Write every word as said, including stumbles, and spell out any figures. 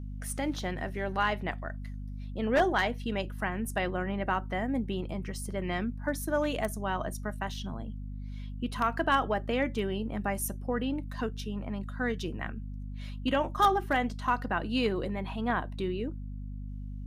extension of your live network. In real life, you make friends by learning about them and being interested in them personally as well as professionally. You talk about what they are doing and by supporting, coaching, and encouraging them. You don't call a friend to talk about you and then hang up, do you?